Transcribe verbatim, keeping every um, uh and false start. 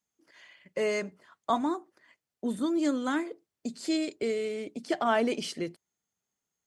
Eee, ama uzun yıllar iki, eee, iki aile işlet